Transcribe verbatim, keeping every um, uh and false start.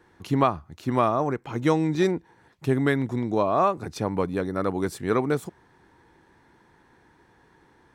기마, 기마 우리 박영진 개그맨 군과 같이 한번 이야기 나눠보겠습니다. 여러분의 소...